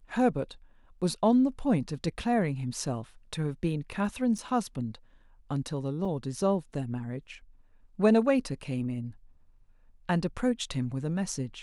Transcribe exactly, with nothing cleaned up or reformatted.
Herbert was on the point of declaring himself to have been Catherine's husband until the law dissolved their marriage, when a waiter came in and approached him with a message.